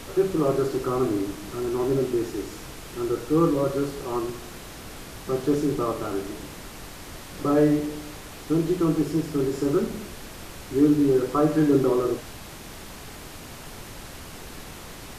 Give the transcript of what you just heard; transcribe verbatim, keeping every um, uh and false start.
fifth largest economy on a nominal basis and the third largest on purchasing power parity. By twenty twenty-six twenty-seven, we will be a five trillion dollars